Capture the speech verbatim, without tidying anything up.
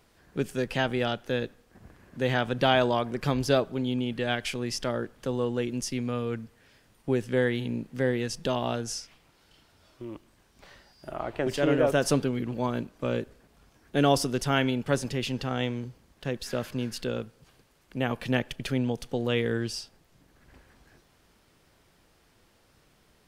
with the caveat that they have a dialogue that comes up when you need to actually start the low latency mode with varying various D A Ws. Hmm. Uh, I can which I don't know that. if that's something we'd want, but and also the timing, presentation time type stuff needs to now connect between multiple layers.